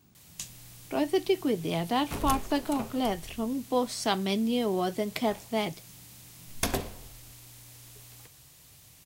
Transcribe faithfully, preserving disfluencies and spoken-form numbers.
Roedd y digwyddiad ar ffordd y gogledd rhwng bws a menywod yn cerdded.